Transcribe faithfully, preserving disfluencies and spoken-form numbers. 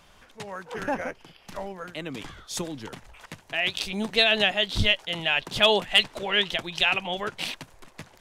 Enemy soldier. Hey, can you get on the headset and uh, tell headquarters that we got him over?